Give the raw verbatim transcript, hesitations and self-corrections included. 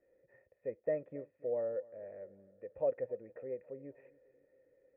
to say thank you for um, the podcast that we create for you.